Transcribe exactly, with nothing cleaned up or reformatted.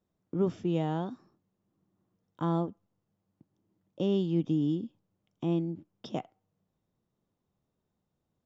Rufiyaa AUD A U D and Kyat